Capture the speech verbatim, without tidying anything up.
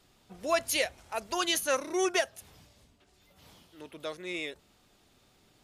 боте Адониса рубят. Ну, тут должны